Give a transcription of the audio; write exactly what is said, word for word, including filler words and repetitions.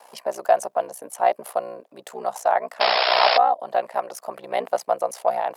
nicht mehr so ganz, ob man das in Zeiten von MeToo noch sagen kann, aber, und dann kam das Kompliment, was man sonst vorher einfach